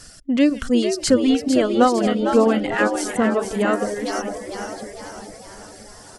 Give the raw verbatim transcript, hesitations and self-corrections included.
Do please to leave me alone and go and ask some of the others.